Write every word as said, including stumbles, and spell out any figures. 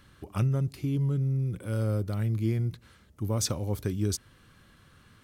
anderen Themen äh, dahingehend. Du warst ja auch auf der I S